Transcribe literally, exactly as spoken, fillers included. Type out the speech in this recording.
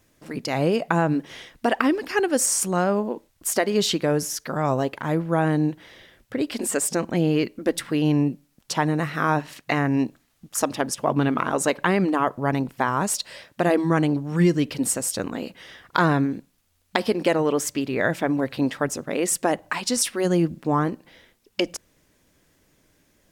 every day. Um, but I'm a kind of a slow, steady as she goes girl. Like I run pretty consistently between ten and a half and sometimes twelve minute miles. Like I am not running fast, but I'm running really consistently. Um, I can get a little speedier if I'm working towards a race, but I just really want it